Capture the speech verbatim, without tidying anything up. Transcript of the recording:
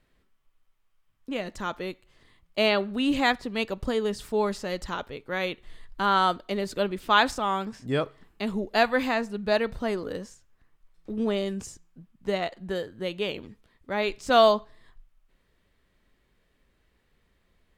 yeah, topic. And we have to make a playlist for said topic, right? Um, and it's going to be five songs. Yep. And whoever has the better playlist wins that the that game, right? So